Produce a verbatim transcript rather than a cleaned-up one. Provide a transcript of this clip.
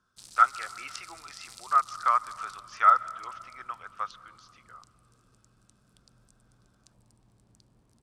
Dank Ermäßigung ist die Monatskarte für Sozialbedürftige noch etwas günstiger.